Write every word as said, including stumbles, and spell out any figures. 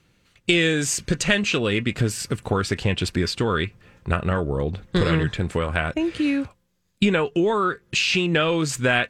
is potentially, because, of course, it can't just be a story, not in our world. Put mm-hmm. on your tinfoil hat. Thank you. You know, or she knows that